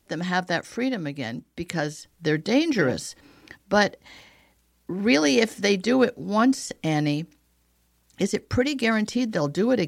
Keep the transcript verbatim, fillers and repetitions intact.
them have that freedom again because they're dangerous. But really, if they do it once, Annie, is it pretty guaranteed they'll do it